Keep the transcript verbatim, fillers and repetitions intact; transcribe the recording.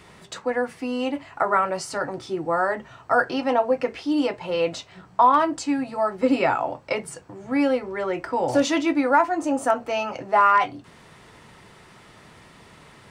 Twitter feed around a certain keyword, or even a Wikipedia page onto your video. It's really, really cool. So should you be referencing something that